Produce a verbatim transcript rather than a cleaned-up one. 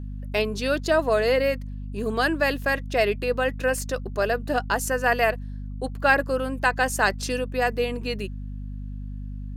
एनजीओच्या वळेरेंत human welfare charitable trust उपलब्ध आसा जाल्यार उपकार करून ताका सातशीं रुपया देणगी दी.